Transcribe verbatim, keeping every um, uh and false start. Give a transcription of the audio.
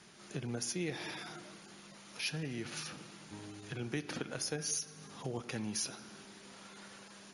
المسيح شايف البيت في الأساس هو كنيسة،